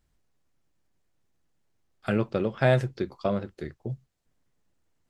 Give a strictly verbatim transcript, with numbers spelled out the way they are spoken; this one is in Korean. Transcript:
알록달록 하얀색도 있고 까만색도 있고.